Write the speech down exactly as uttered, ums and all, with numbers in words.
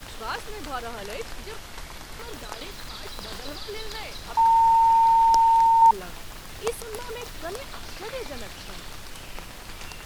विश्वास नहि भऽ रहल अछि जे गाड़ी पार्ट बदलबा लेल नहि ई सुनबामे कने आश्चर्यजनक छल।